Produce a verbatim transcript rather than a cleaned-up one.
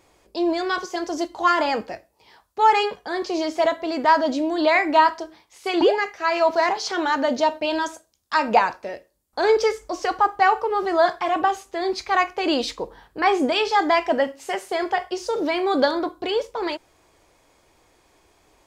em mil novecentos e quarenta. Porém, antes de ser apelidada de Mulher Gato, Selina Kyle era chamada de apenas a Gata. Antes, o seu papel como vilã era bastante característico, mas desde a década de sessenta isso vem mudando, principalmente